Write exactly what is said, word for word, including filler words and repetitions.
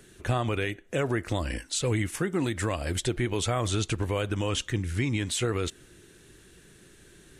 accommodate every client, so he frequently drives to people's houses to provide the most convenient service.